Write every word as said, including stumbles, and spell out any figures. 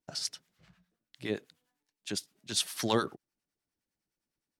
Get just just flirt